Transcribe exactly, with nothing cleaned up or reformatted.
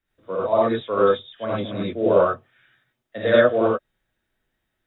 for August first, twenty twenty-four, and therefore